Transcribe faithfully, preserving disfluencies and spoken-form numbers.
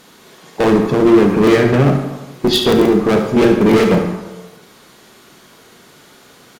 Auditorio griega, historiografía griega.